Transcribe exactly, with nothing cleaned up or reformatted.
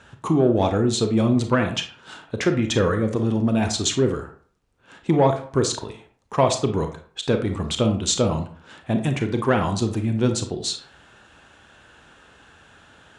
cool waters of Young's Branch, a tributary of the Little Manassas River. He walked briskly, crossed the brook, stepping from stone to stone, and entered the grounds of the Invincibles.